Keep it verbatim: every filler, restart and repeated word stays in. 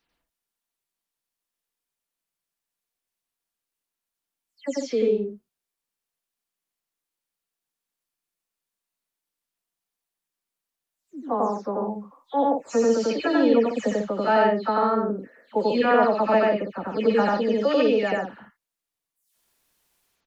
그치. 맞아. 어 벌써 시간이 이렇게 됐어. 나 일단 뭐 일하러 가 봐야겠다. 우리 나중에 또 얘기하자.